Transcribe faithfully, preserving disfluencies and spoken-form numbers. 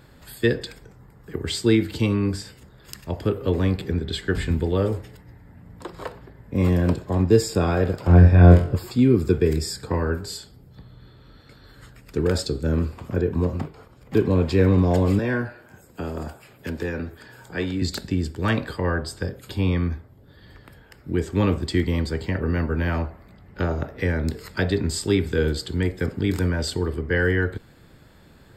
fit. They were Sleeve Kings. I'll put a link in the description below. And on this side, I have a few of the base cards. The rest of them, I didn't want, didn't want to jam them all in there. Uh, and then I used these blank cards that came with one of the two games, I can't remember now. Uh, and I didn't sleeve those to make them, leave them as sort of a barrier.